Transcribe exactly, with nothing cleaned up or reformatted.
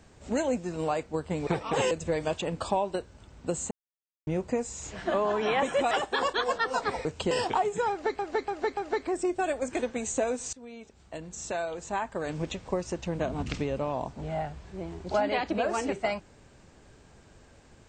really didn't like working with kids very much and called it the mucus. Oh, yes. Because, with kids. I saw it because he thought it was going to be so sweet and so saccharine, which of course it turned out not to be at all. Yeah. yeah. It well, turned out to be wonderful.